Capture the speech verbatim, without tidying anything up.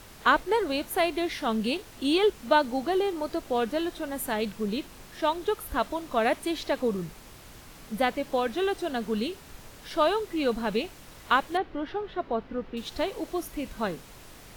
আপনার ওয়েবসাইটের সঙ্গে ইয়েল্প বা গুগলের মতো পর্যালোচনা সাইটগুলির সংযোগ স্থাপন করার চেষ্টা করুন, যাতে পর্যালোচনাগুলি স্বয়ংক্রিয়ভাবে আপনার প্রশংসাপত্র পৃষ্ঠায় উপস্থিত হয়।